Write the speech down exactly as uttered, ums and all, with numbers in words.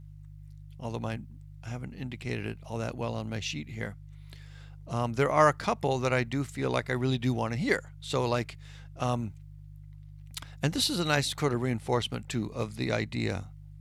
although my, I haven't indicated it all that well on my sheet here. Um, there are a couple that I do feel like I really do want to hear. So like, um, and this is a nice sort of reinforcement too of the idea